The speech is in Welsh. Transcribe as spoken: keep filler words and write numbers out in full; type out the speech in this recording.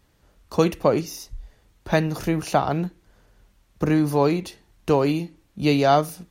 Coedpoeth, Penrhiwllan, Briwfwyd, Dwy, Ieuaf,